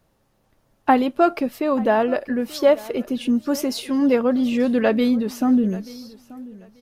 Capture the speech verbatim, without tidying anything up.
À l'époque féodale, le fief était une possession des religieux de l'abbaye de Saint-Denis.